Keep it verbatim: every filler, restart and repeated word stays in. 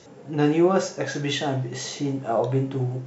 the newest exhibition I've seen or been to